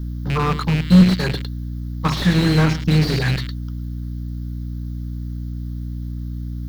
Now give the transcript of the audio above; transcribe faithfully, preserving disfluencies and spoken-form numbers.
were completed after he left New Zealand.